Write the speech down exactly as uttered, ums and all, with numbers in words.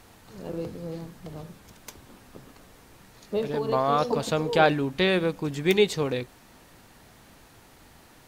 अरे अरे माँ कसम क्या लूटे वे, कुछ भी नहीं छोड़े।